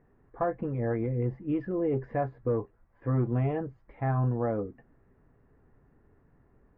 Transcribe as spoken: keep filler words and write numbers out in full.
parking area is easily accessible through Landstown Road.